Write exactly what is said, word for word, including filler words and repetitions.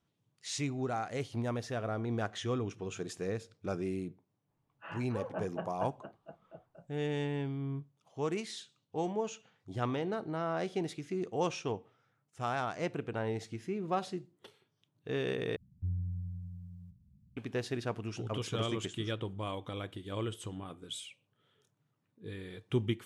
Σίγουρα έχει μια μεσαία γραμμή με αξιόλογους ποδοσφαιριστές, δηλαδή που είναι επίπεδου ΠΑΟΚ, ε, χωρίς όμως για μένα να έχει ενισχυθεί όσο θα έπρεπε να ενισχυθεί βάσει ε, τέσσερις από τους, ούτως ή άλλως και για τον ΠΑΟΚ αλλά και για όλες τις ομάδες ε, too big